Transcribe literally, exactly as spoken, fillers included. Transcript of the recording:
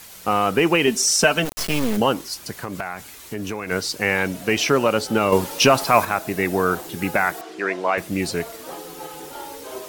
Uh, they waited seventeen months to come back and join us, and they sure let us know just how happy they were to be back hearing live music.